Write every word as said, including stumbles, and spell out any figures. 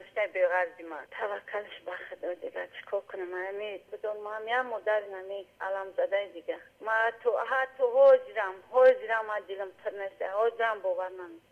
Stebbi għazdima, tava kalx baxħed u diga ċkokna ma jamit, bidon ma jammu darna mi għalam zadajdiga. Ma tu ħatu hoġram, hoġram għadilem t-nese, hoġram bu barnan.